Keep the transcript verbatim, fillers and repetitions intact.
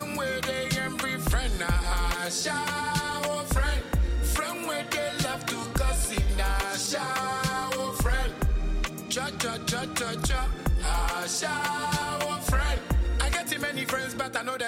where they every friend nah show friend. Friend where they love to gossip nah show friend. Cha cha cha cha cha ah show friend. I got too many friends but I know that